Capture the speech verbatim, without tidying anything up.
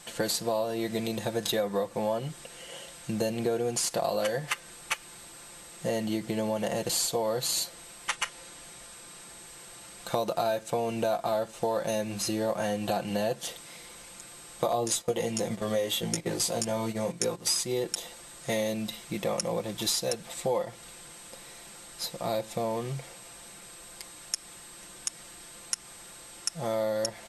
First of all, you're going to need to have a jailbroken one, and then go to installer, and you're going to want to add a source called iphone dot r four m zero n dot net, but I'll just put it in the information because I know you won't be able to see it and you don't know what I just said before. So iPhone R